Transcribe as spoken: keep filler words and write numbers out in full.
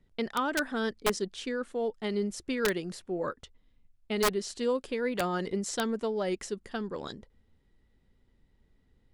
An otter hunt is a cheerful and inspiriting sport, and it is still carried on in some of the lakes of Cumberland.